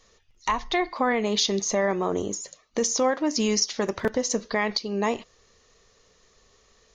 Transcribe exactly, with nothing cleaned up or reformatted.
After coronation ceremonies, the sword was used for the purpose of granting knighthood.